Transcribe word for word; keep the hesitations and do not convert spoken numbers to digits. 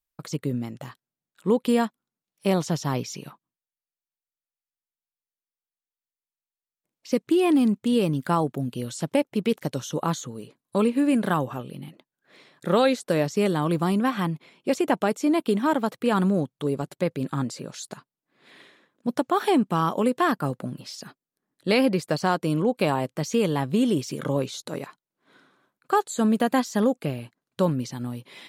kaksikymmentä. Lukija Elsa Saisio. Se pienen pieni kaupunki, jossa Peppi Pitkätossu asui, oli hyvin rauhallinen. Roistoja siellä oli vain vähän, ja sitä paitsi nekin harvat pian muuttuivat Pepin ansiosta. Mutta pahempaa oli pääkaupungissa. Lehdistä saatiin lukea, että siellä vilisi roistoja. Katso, mitä tässä lukee, Tommi sanoi,